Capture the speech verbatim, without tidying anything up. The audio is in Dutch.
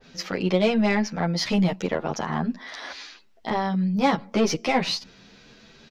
het voor iedereen werkt, maar misschien heb je er wat aan. Um, ja, deze kerst.